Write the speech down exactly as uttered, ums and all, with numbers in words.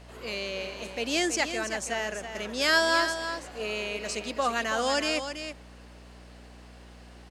eh, experiencias que van a ser premiadas, eh, los equipos ganadores.